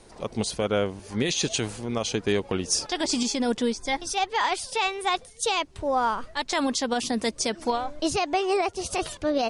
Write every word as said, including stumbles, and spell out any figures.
atmosferę w mieście czy w naszej tej okolicy. Czego się dzisiaj nauczyłyście? Żeby oszczędzać ciepło. A czemu trzeba oszczędzać ciepło? I żeby nie zaczyszczać powietrza.